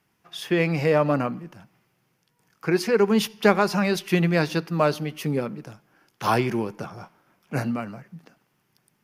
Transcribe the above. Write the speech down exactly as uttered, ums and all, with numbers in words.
수행해야만 합니다. 그래서 여러분 십자가상에서 주님이 하셨던 말씀이 중요합니다. 다 이루었다 라는 말 말입니다.